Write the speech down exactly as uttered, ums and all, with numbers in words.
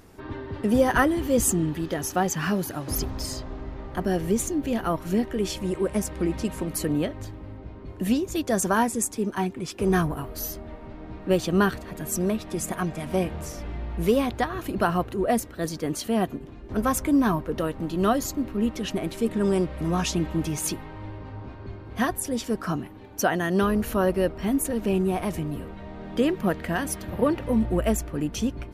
Wir alle wissen, wie das Weiße Haus aussieht. Aber wissen wir auch wirklich, wie U S-Politik funktioniert? Wie sieht das Wahlsystem eigentlich genau aus? Welche Macht hat das mächtigste Amt der Welt? Wer darf überhaupt U S-Präsident werden? Und was genau bedeuten die neuesten politischen Entwicklungen in Washington D C? Herzlich willkommen zu einer neuen Folge Pennsylvania Avenue, dem Podcast rund um U S-Politik,